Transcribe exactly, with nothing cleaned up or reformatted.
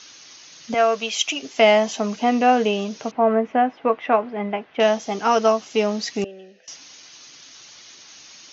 There will be street fairs from Campbell Lane, performances, workshops and lectures, and outdoor film screenings.